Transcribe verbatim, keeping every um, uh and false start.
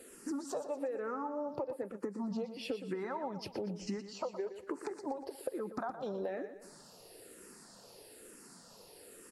No céu do verão, por exemplo, teve um dia que choveu, tipo, um dia que choveu, tipo, fez muito frio pra mim, né?